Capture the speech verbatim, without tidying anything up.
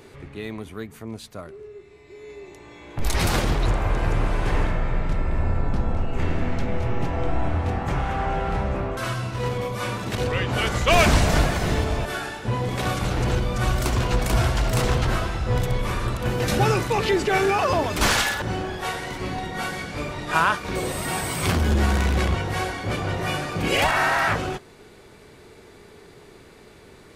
The game was rigged from the start. What is going on? Huh? Yeah!